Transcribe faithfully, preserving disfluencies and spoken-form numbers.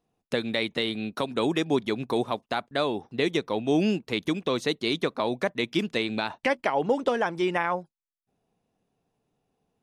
Từng này tiền không đủ để mua dụng cụ học tập đâu. Nếu như cậu muốn thì chúng tôi sẽ chỉ cho cậu cách để kiếm tiền mà. Các cậu muốn tôi làm gì nào?